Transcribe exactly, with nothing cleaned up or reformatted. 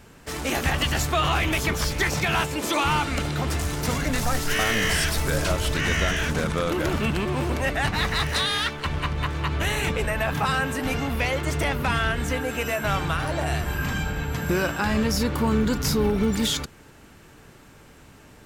Ihr werdet es bereuen, mich im Stich gelassen zu haben! Kommt, zurück in den Wald! Angst beherrscht die Gedanken der Bürger. In einer wahnsinnigen Welt ist der Wahnsinnige der Normale. Für eine Sekunde zogen die St